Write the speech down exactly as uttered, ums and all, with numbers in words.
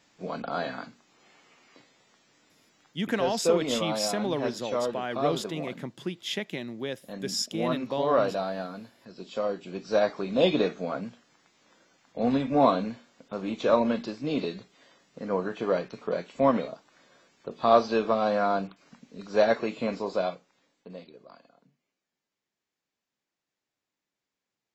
one ion. You can because also achieve similar results by roasting a complete chicken with and the skin and bones. One chloride ion has a charge of exactly negative one. Only one of each element is needed in order to write the correct formula. The positive ion exactly cancels out the negative ion.